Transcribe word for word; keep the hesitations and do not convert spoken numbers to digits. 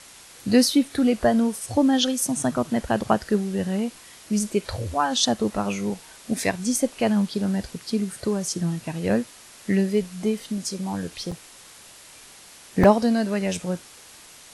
de suivre tous les panneaux fromagerie cent cinquante mètres à droite que vous verrez, visiter trois châteaux par jour ou faire dix-sept câlins au kilomètre au petit louveteau assis dans la carriole, levez définitivement le pied. Lors de notre voyage